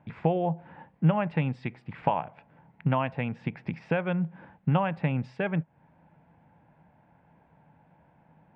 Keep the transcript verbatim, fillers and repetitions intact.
sixty-four, nineteen sixty-five, nineteen sixty-seven, nineteen seventy,